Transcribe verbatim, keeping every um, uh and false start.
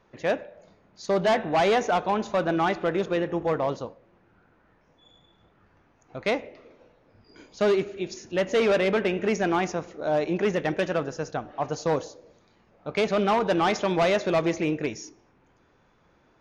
here, so that Y S accounts for the noise produced by the two port also. Okay. So if, if let's say you are able to increase the noise of uh, increase the temperature of the system of the source. Okay. So now the noise from Y S will obviously increase.